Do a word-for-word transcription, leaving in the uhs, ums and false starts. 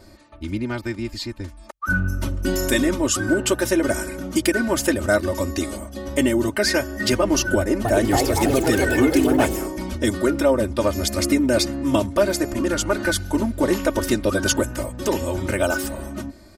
y mínimas de diecisiete. Tenemos mucho que celebrar y queremos celebrarlo contigo. En Eurocasa llevamos cuarenta años trayéndote lo último en baño. Encuentra ahora en todas nuestras tiendas mamparas de primeras marcas con un cuarenta por ciento de descuento. Todo un regalazo.